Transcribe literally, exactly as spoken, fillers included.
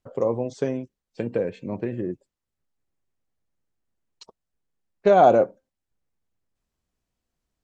aprovam sem, sem teste, não tem jeito. Cara,